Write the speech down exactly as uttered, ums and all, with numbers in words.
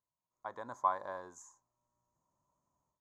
identify as